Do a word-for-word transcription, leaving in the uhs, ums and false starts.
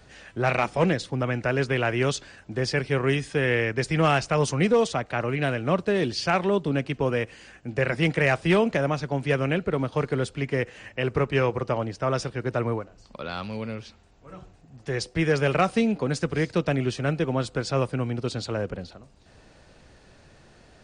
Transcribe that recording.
Las razones fundamentales del adiós de Sergio Ruiz, eh, destino a Estados Unidos, a Carolina del Norte, el Charlotte, un equipo de, de recién creación, que además ha confiado en él, pero mejor que lo explique el propio protagonista. Hola Sergio, ¿qué tal? Muy buenas. Hola, muy buenos. Bueno, te despides del Racing con este proyecto tan ilusionante como has expresado hace unos minutos en sala de prensa, ¿no?